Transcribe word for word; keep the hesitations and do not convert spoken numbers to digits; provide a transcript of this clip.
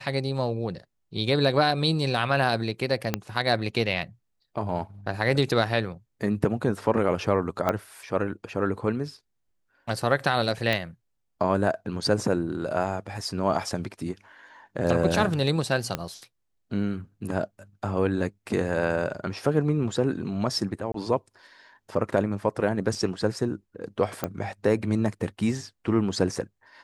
الحاجة دي موجودة، يجيب لك بقى مين اللي عملها قبل كده، كانت في حاجة قبل كده يعني. اه. فالحاجات دي بتبقى حلوة. انت ممكن تتفرج على شارلوك، عارف شارل... شارلوك هولمز؟ أنا اتفرجت على الافلام. اه لا، المسلسل آه بحس ان هو احسن بكتير. انا كنتش عارف آه. ان ليه مسلسل اصلا. امم لا، هقول لك، آه أنا مش فاكر مين المسل... الممثل بتاعه بالظبط. اتفرجت عليه من فترة يعني، بس المسلسل تحفة، محتاج منك تركيز طول المسلسل.